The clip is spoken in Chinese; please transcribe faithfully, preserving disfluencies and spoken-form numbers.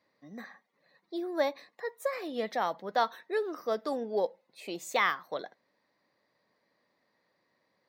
呢，因为他再也找不到任何动物去吓唬了。